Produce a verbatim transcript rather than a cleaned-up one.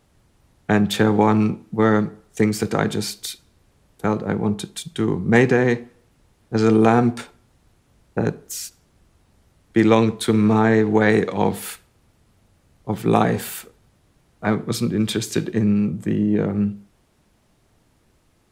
And chair one were things that I just felt I wanted to do. Mayday as a lamp that belonged to my way of, of life. I wasn't interested in the, um,